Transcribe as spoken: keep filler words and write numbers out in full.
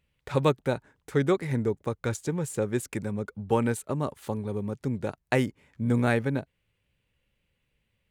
ꯊꯕꯛꯇ ꯊꯣꯏꯗꯣꯛ ꯍꯦꯟꯗꯣꯛꯄ ꯀꯁꯇꯃꯔ ꯁꯔꯚꯤꯁꯀꯤꯗꯃꯛ ꯕꯣꯅꯁ ꯑꯃ ꯐꯪꯂꯕ ꯃꯇꯨꯡꯗ ꯑꯩ ꯅꯨꯡꯉꯥꯏꯕꯅ